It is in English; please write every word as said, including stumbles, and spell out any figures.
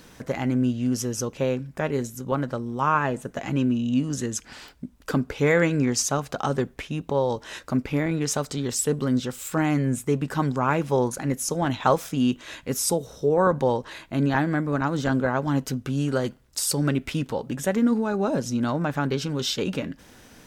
that the enemy uses, okay? That is one of the lies that the enemy uses. Comparing yourself to other people, comparing yourself to your siblings, your friends, they become rivals, and it's so unhealthy. It's so horrible. And yeah, I remember when I was younger, I wanted to be like so many people because I didn't know who I was, you know? My foundation was shaken.